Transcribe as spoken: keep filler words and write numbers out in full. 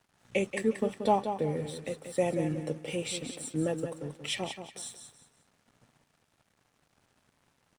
A group of doctors examined the patient's medical charts.